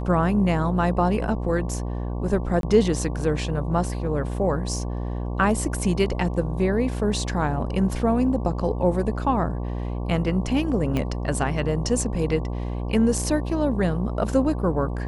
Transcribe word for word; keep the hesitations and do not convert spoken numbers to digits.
Drawing now my body upwards with a prodigious exertion of muscular force, I succeeded at the very first trial in throwing the buckle over the car and entangling it, as I had anticipated, in the circular rim of the wickerwork.